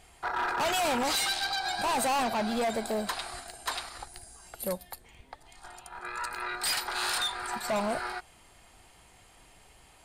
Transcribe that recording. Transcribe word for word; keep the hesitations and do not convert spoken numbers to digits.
Ano yun? Ah, saan? Kabili yata ito. Joke. Sipsang